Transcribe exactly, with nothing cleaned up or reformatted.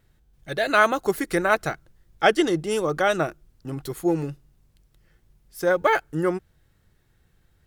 Ɛda na ama Kofi Kenata agye ne din wɔ Ghana nnwomtofoɔ mu. Sɛ ɛba nnwom